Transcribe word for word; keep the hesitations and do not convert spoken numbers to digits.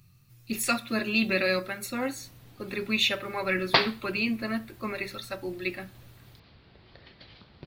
Il software libero e open source contribuisce a promuovere lo sviluppo di Internet come risorsa pubblica.